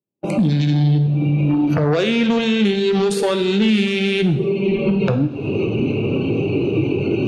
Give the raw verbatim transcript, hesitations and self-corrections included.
فويل للمصلين